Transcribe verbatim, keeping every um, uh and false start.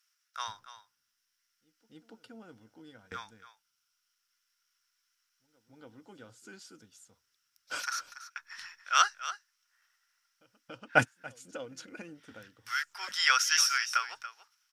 어. 이 포켓몬은 물고기가 아닌데 어. 뭔가 물고기였을 수도 있어. 어? 어? 아, 아 진짜 엄청난 힌트다 이거. 물고기였을 수도 있다고?